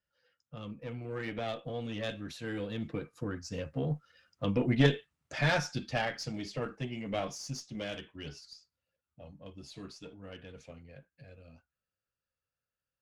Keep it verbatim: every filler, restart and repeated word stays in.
um, and worry about only adversarial input, for example. Um, but we get past attacks and we start thinking about systematic risks um, of the sorts that we're identifying at, at, uh,